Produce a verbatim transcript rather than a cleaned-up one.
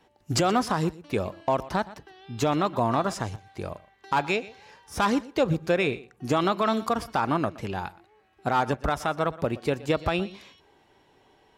जनसाहित्य अर्थात जनगणर साहित्य। आगे साहित्य भितरे जनगणंकर स्थान नथिला। राजप्रासादर परिचर्या पाई